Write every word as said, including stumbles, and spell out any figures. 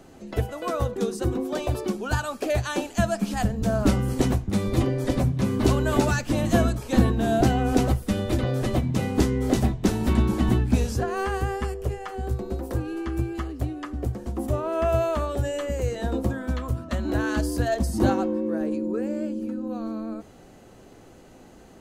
If the world goes up in flames, well, I don't care, I ain't ever had enough. Oh no, I can't ever get enough. Cause I can feel you falling through, and I said stop right where you are.